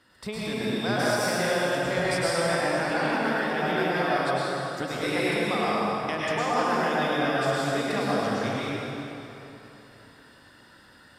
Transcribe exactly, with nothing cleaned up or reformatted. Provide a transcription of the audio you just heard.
Team West Canada started at nine hundred ninety-nine dollars for the A A model and twelve hundred ninety-nine dollars for the intelligent.